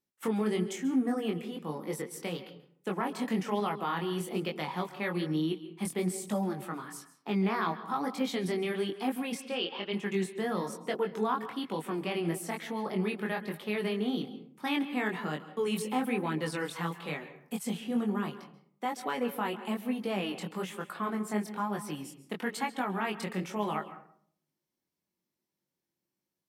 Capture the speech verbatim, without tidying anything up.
For more than two million people is at stake. The right to control our bodies and get the health care we need has been stolen from us. And now, politicians in nearly every state have introduced bills that would block people from getting the sexual and reproductive care they need. Planned Parenthood believes everyone deserves health care. It's a human right. That's why they fight every day to push for common sense policies that protect our right to control our